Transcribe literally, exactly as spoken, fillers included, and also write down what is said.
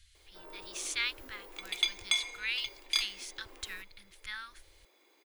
That he sank backwards with his great face upturned and fell